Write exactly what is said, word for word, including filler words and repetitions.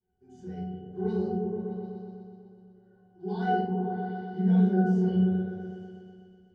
and say, gorilla, lion, you guys are insane.